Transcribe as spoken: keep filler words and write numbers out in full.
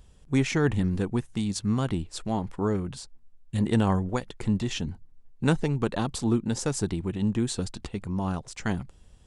We assured him that with these muddy swamp roads, and in our wet condition, nothing but absolute necessity would induce us to take a mile's tramp.